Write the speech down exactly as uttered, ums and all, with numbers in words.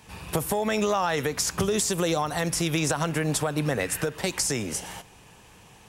Performing live exclusively on M T V's one hundred twenty minutes, the Pixies.